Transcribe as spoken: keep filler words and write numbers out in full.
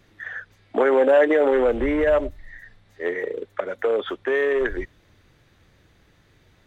Muy buen año, muy buen día eh, para todos ustedes.